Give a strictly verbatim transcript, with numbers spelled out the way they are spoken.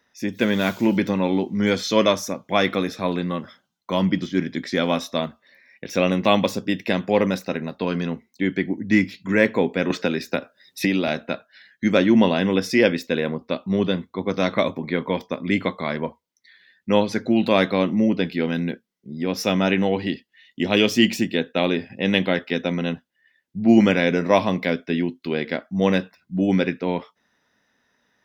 Sitten nämä klubit on ollut myös sodassa paikallishallinnon kampitusyrityksiä vastaan. Että sellainen Tampassa pitkään pormestarina toiminut tyyppi kuin Dick Greco perusteli sitä sillä, että hyvä Jumala, en ole sievistelijä, mutta muuten koko tämä kaupunki on kohta likakaivo. No, se kulta-aika on muutenkin jo mennyt jossain määrin ohi. Ihan jo siksikin, että oli ennen kaikkea tämmöinen boomereiden rahankäyttöjuttu, eikä monet boomerit ole